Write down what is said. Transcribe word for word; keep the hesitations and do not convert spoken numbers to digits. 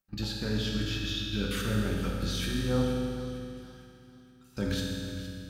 In this case, which is the frame rate of this video. Thanks.